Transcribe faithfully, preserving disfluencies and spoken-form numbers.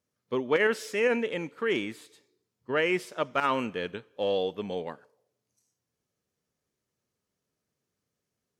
But where sin increased, grace abounded all the more.